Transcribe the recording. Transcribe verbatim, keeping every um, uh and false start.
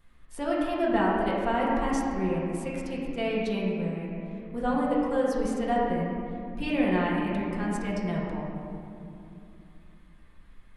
So it came about that at five past three on the sixteenth day of January, with only the clothes we stood up in, Peter and I entered Constantinople.